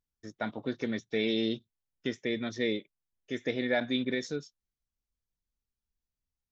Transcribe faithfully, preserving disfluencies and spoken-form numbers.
Pues, tampoco es que me esté, que esté, no sé, que esté generando ingresos.